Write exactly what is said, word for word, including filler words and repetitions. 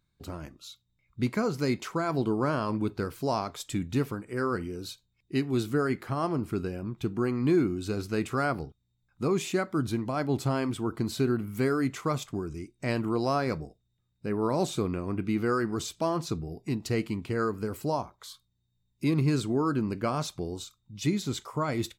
times. Because they traveled around with their flocks to different areas, it was very common for them to bring news as they traveled. Those shepherds in Bible times were considered very trustworthy and reliable. They were also known to be very responsible in taking care of their flocks. In his word in the Gospels, Jesus Christ